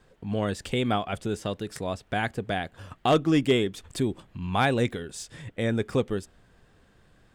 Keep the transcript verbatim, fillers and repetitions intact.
Morris came out after the Celtics lost back-to-back ugly games to my Lakers and the Clippers.